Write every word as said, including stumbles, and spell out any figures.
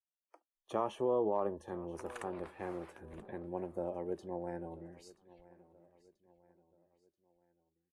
Joshua Waddington was a friend of Hamilton and one of the original landowners.